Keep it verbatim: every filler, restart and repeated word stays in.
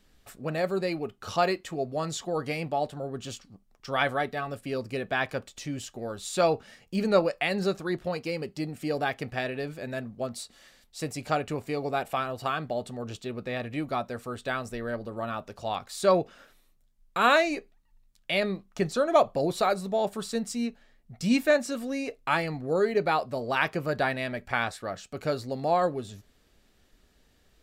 Whenever they would cut it to a one-score game, Baltimore would just drive right down the field, get it back up to two scores. So even though it ends a three-point game, it didn't feel that competitive. And then once, since he cut it to a field goal that final time, Baltimore just did what they had to do, got their first downs. They were able to run out the clock. So I am concerned about both sides of the ball for Cincy. Defensively, I am worried about the lack of a dynamic pass rush because Lamar was